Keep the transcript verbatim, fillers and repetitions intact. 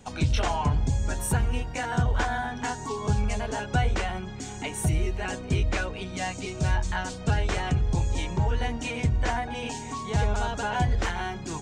Okay, charm. Bansang ikaw ang akon nga nalabayan, I see that ikaw iya ginaapayan. Kung imo lang kita ni ya mabalaan,